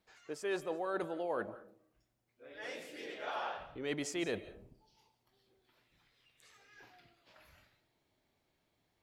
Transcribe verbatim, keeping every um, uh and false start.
This is the word of the Lord. Thanks be to God. You may be seated.